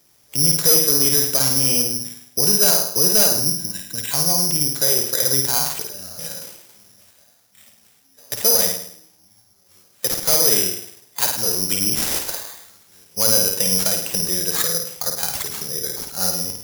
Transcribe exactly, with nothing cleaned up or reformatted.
And you pray for leaders by name. What does that, what does that look like? Like, how long do you pray for every pastor? Yeah. I feel like it's probably at the least one of the things I can do to serve our pastors and leaders. Um,